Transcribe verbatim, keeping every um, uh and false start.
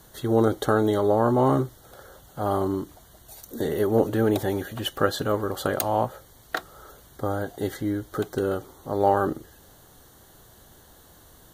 If you want to turn the alarm on, um, it won't do anything. If you just press it over, it'll say off. But if you put the alarm